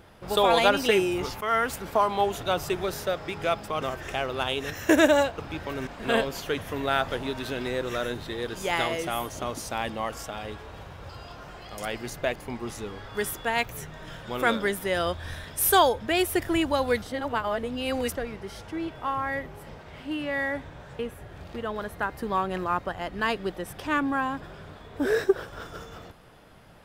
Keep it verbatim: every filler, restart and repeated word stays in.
Vou so falar I gotta em inglês. Say, first and foremost, I gotta say what's up, big up to North Carolina. The people, you know, straight from Lapa, Rio de Janeiro, Laranjeiras, yes. Downtown, South Side, North Side. All right, respect from Brazil. Respect One from love. Brazil. So basically, what we're doing here, we show you the street art here. Is we don't want to stop too long in Lapa at night with this camera.